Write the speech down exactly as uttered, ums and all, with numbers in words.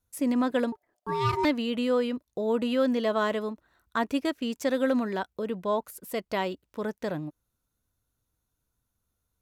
സിനിമകളും ഉയർന്ന വീഡിയോയും ഓഡിയോ നിലവാരവും അധിക ഫീച്ചറുകളുമുള്ള ഒരു ബോക്സ് സെറ്റായി പുറത്തിറങ്ങും.